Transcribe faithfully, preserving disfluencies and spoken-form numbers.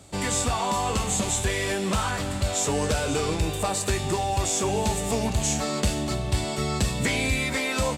Slalom som Stenmark, så där lugnt fast det går så fort.